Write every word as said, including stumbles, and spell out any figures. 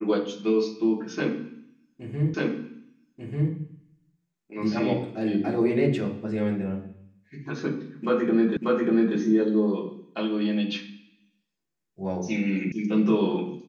Watch dos tuvo que ser. Uh-huh. Ser. Uh-huh. No sé. Al, algo bien hecho, básicamente, ¿no? básicamente, básicamente sí, algo, algo bien hecho. Wow. Sin, sin tanto